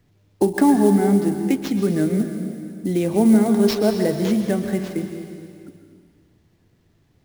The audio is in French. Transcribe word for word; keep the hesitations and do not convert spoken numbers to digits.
Au camp romain de Petit-Bonhomme, les Romains reçoivent la visite d'un préfet.